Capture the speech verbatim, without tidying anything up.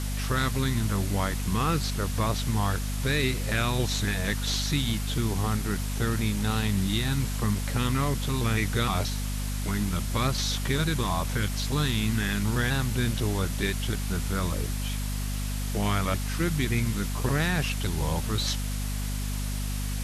traveling in a white Mazda bus marked B L six C two hundred thirty-nine yen from Kano to Lagos, when the bus skidded off its lane and rammed into a ditch at the village, while attributing the crash to overspeed.